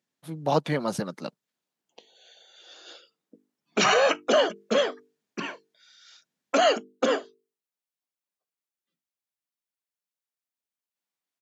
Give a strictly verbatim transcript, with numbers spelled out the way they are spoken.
बहुत फेमस है मतलब।